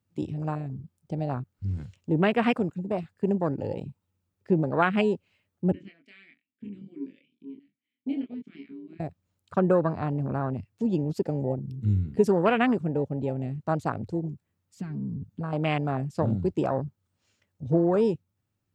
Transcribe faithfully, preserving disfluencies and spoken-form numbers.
ติข้างล่างใช่ไหมล่ะหรือไม่ก็ให้คนขึ้นไปขึ้นข้างบนเลยคือเหมือนกับว่าให้มันจ้างขึ้นข้างบนเลยนี่เราก็ฝ่ายเอาว่าคอนโดบางอันของเราเนี่ยผู้หญิงรู้สึกกังวลคือสมมติว่าเรานั่งอยู่คอนโดคนเดียวนะตอนสามทุ่มสั่งไลน์แมนมาส่งก๋วยเตี๋ยวโอ้ย